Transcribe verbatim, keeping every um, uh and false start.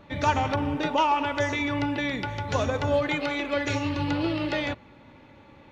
கடலுண்டு வானவெளியுண்டு பல கோடி உயிர்கள் இங்குண்டு